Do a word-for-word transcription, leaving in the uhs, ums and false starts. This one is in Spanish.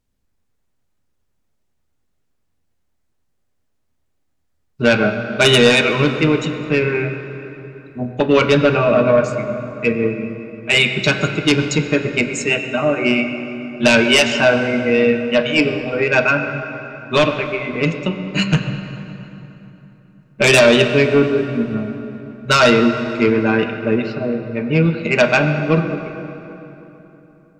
Claro. Vaya, a ver, un último chiste, un poco volviendo a lo, a lo básico. Eh, hay escuchado estos típicos chistes de que dicen, ¿no? Y la vieja de mi amigo era tan gorda que esto. Mira, yo tengo un- no, el- que la, la vieja de mi amigo era tan gorda